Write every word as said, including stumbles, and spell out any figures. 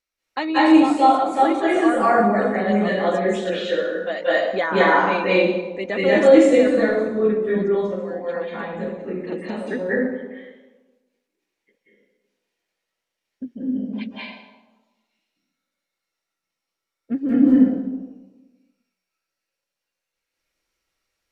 I mean, I mean, some some some places places are are more more friendly friendly than than others others for for sure, sure, but but yeah, yeah, they they they they definitely definitely stick to stick their to their food food food rules rules before before trying to trying to please the please the customer. customer. Mhm. Mhm. Mhm.